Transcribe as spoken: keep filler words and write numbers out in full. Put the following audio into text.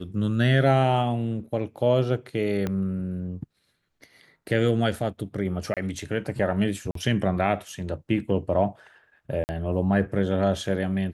Non era un qualcosa che, mh, che avevo mai fatto prima, cioè in bicicletta chiaramente ci sono sempre andato sin da piccolo, però eh, non l'ho mai presa seriamente.